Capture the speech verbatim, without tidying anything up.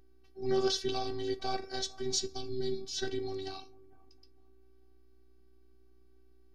Una desfilada militar és principalment cerimonial.